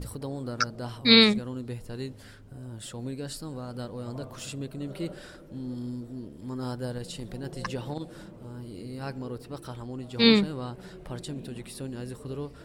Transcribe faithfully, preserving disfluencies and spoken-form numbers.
خودمون در ده ورزشگران بهترین شامل گشتم و در آینده کوشش میکنیم که من در چمپیونات جهان یک مرتبه قهرمان جهان شوم و پرچم تاجیکستان عزیز خود رو